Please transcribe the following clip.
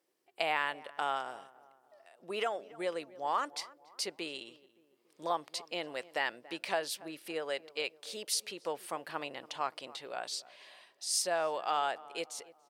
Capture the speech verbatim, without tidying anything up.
And uh, we don't really want to be lumped in with them because we feel it, it keeps people from coming and talking to us. So uh, it's